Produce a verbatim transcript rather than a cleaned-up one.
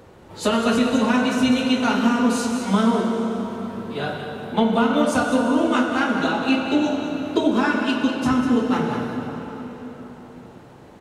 Saudara kasih Tuhan, di sini kita harus mau ya membangun satu rumah tangga itu Tuhan ikut campur tangan.